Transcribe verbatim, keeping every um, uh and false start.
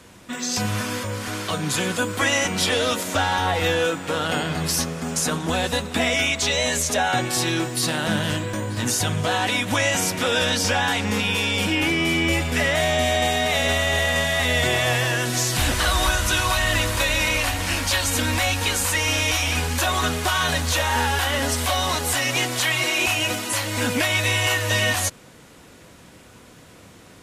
Under the bridge of fire burns, somewhere the pages start to turn, and somebody whispers, I need this. I will do anything just to make you see. Don't apologize for what's in your dreams. Maybe